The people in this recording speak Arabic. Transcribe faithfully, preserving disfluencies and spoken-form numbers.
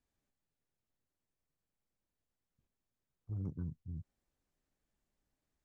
م- م- م.